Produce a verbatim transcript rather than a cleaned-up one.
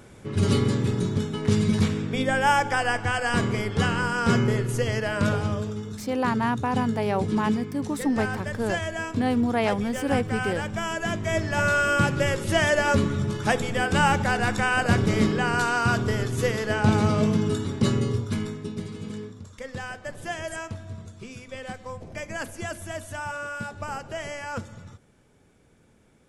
Mira la cara cara que la tercera सेलाना बारान्दायाव मानोथो गसंबाय थाखो नै मुरायावनो जिरायफैदो